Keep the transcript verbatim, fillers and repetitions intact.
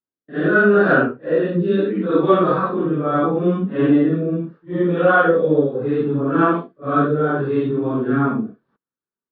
e ɗanngal eɗen jiya ɓiɗɗo gonɗo hakkunde baaba mum e nene mum yummiraɗo o heedi mo nano waadiraɗo heedi mo nyaamo